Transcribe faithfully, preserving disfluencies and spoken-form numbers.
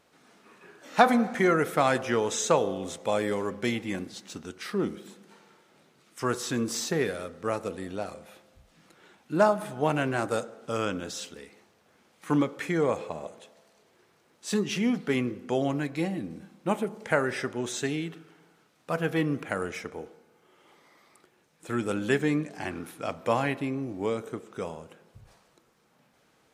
Having purified your souls by your obedience to the truth, for a sincere brotherly love, love one another earnestly, from a pure heart, since you've been born again, not of perishable seed, but of imperishable, through the living and abiding work of God.